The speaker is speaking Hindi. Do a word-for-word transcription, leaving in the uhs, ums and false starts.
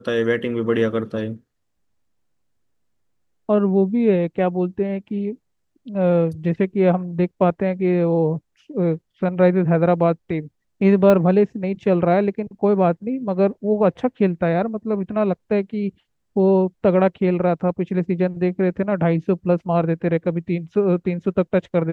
है, बैटिंग भी बढ़िया करता है। और वो भी है, क्या बोलते हैं कि अ, जैसे कि हम देख पाते हैं कि वो सनराइजर्स हैदराबाद टीम इस बार भले से नहीं चल रहा है, लेकिन कोई बात नहीं, मगर वो अच्छा खेलता है यार। मतलब इतना लगता है कि वो तगड़ा खेल रहा था। पिछले सीजन देख रहे थे ना, ढाई सौ प्लस मार देते रहे, कभी तीन सौ तीन सौ तक टच कर